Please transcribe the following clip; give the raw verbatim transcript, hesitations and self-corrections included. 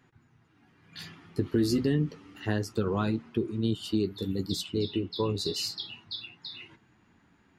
The President has the right to initiate the legislative process.